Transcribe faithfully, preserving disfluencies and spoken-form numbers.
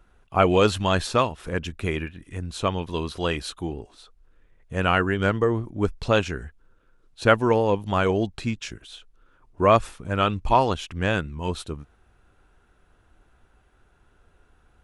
I was myself educated in some of those lay schools, and I remember with pleasure several of my old teachers, rough and unpolished men, most of them.